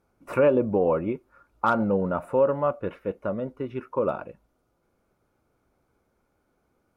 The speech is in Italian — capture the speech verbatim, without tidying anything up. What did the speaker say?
Trelleborg hanno una forma perfettamente circolare.